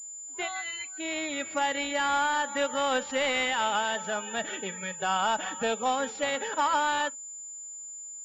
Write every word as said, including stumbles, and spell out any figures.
दिल की फरियाद गौसे आजम इमदाद गौसे आजम